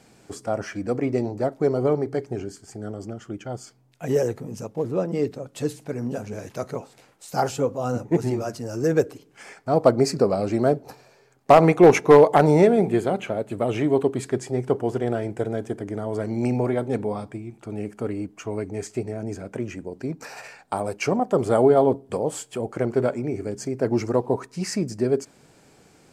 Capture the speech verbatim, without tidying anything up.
Starší. Dobrý deň, ďakujeme veľmi pekne, že ste si na nás našli čas. A ja ďakujem za pozvanie, je to čest pre mňa, že aj takého staršieho pána pozývate na debety. Naopak, my si to vážime. Pán Mikloško, ani neviem, kde začať. Váš životopis, keď si niekto pozrie na internete, tak je naozaj mimoriadne bohatý. To niektorý človek nestihne ani za tri životy. Ale čo ma tam zaujalo dosť, okrem teda iných vecí, tak už v rokoch devätnásť